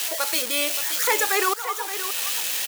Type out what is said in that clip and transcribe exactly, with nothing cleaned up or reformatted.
ปกติดีใครจะไปรู้ใครจะไปรู้